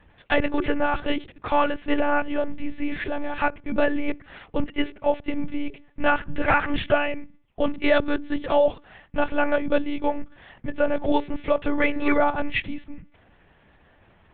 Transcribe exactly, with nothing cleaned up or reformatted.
Eine gute Nachricht, Corlys Velaryon, die Seeschlange, hat überlebt und ist auf dem Weg nach Drachenstein. Und er wird sich auch nach langer Überlegung mit seiner großen Flotte Rhaenyra anschließen.